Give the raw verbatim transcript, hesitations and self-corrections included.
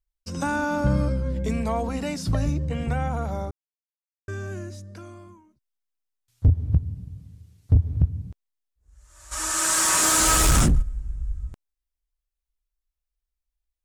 Love, you know it ain't sweet enough.